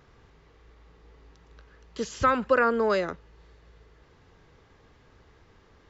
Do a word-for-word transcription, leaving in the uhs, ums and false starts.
ты сам паранойя